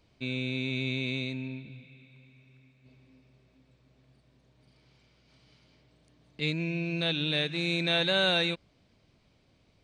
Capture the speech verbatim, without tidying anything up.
إن الذين لا